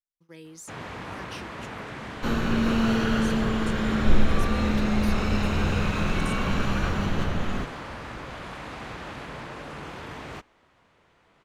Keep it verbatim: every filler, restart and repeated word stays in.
raise our children.